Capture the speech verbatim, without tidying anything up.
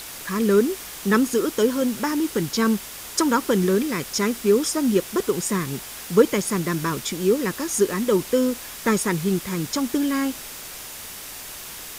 khá lớn, nắm giữ tới hơn ba mươi phần trăm, trong đó phần lớn là trái phiếu doanh nghiệp bất động sản, với tài sản đảm bảo chủ yếu là các dự án đầu tư, tài sản hình thành trong tương lai.